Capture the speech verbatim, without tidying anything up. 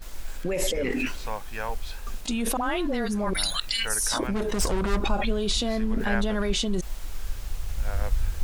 within. Soft yelps. Do you find there's more reluctance with this older population and generation?